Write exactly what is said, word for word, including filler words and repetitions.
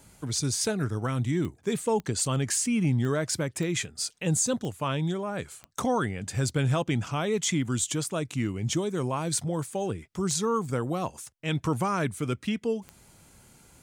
Services centered around you. They focus on exceeding your expectations and simplifying your life. Corient has been helping high achievers just like you enjoy their lives more fully, preserve their wealth, and provide for the people